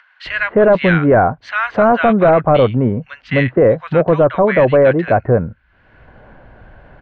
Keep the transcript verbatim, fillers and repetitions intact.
चेरापुन्जीआ सा-सानजा भारतनि मोनसे मख'जाथाव दावबायारि गाथोन।